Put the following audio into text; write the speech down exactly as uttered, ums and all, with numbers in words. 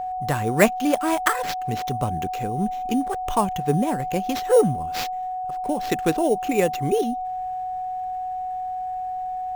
Directly I asked Mister Bundercombe in what part of America his home was. Of course it was all clear to me.